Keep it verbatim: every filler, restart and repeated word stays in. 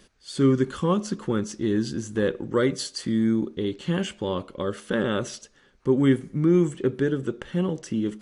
So the consequence is, is that writes to a cache block are fast, but we've moved a bit of the penalty of